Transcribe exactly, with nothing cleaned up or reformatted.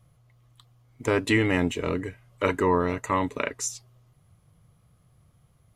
The Dumanjug Agora Complex.